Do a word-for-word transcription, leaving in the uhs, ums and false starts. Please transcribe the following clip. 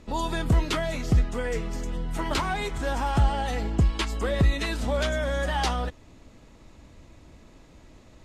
Moving from grace to grace, from height to high, spreading his word out.